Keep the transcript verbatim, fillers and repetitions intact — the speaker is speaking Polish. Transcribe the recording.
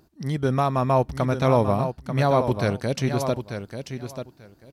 Niby mama małpka metalowa miała butelkę, czyli dostarczyła